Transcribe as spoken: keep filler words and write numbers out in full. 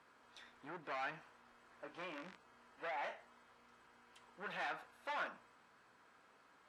You would buy a game that would have fun.